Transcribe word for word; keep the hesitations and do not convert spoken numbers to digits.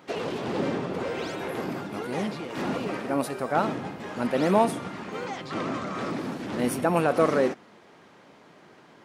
Ok. Tiramos esto acá. Mantenemos. Necesitamos la torre